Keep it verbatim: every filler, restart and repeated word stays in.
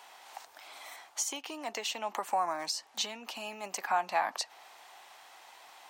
Seeking additional performers, Jim came into contact